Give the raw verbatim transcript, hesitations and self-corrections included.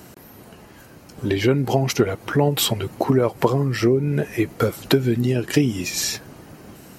Les jeunes branches de la plante sont de couleur brun-jaune et peuvent devenir grises.